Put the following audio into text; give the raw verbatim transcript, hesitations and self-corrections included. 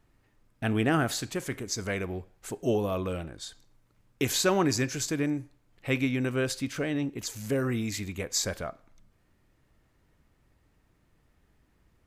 And we now have certificates available for all our learners. If someone is interested in Hager University training, it's very easy to get set up.